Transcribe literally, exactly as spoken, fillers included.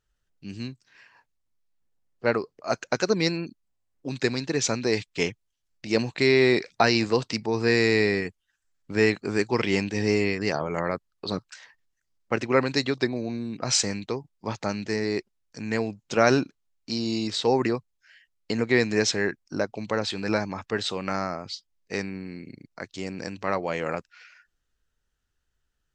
Ujú. Claro, ac- acá también un tema interesante es que, digamos que hay dos tipos de, de, de corrientes de, de habla, ¿verdad? O sea, particularmente yo tengo un acento bastante neutral y sobrio en lo que vendría a ser la comparación de las demás personas en, aquí en, en Paraguay, ¿verdad?